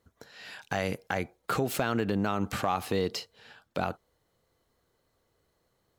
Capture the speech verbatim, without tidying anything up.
I, I co-founded a nonprofit about